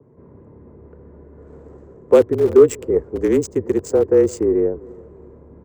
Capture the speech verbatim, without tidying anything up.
Папины дочки двести тридцатая серия.